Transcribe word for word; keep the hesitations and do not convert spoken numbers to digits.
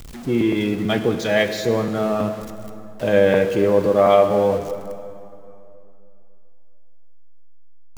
di, di Michael Jackson eh, che io adoravo.